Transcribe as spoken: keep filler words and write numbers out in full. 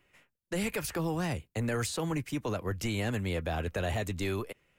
the hiccups go away. And there were so many people that were DMing me about it that I had to do